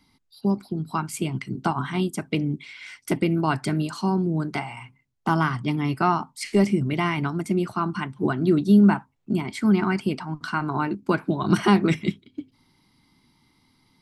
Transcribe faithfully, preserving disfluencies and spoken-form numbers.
ควบคุมความเสี่ยงถึงต่อให้จะเป็นจะเป็นบอร์ดจะมีข้อมูลแต่ตลาดยังไงก็เชื่อถือไม่ได้เนาะมันจะมีความผันผวนอยู่ยิ่งแบบเนี่ยช่วงนี้ออยเทรดทองคำอะออยปวดหัวมากเลย